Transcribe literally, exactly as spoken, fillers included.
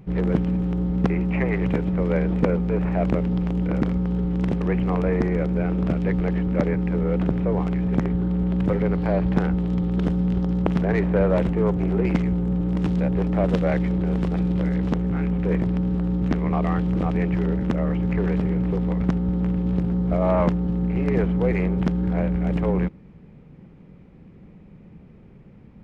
Okay, but he changed it so that it says this happened uh, originally, and then uh, Dick Nixon got into it, and so on, you see. Put it in a past tense. Then he said, I still believe that this type of action is necessary for the United States. It will not, not injure our security and so forth. Uh, he is waiting, I, I told him,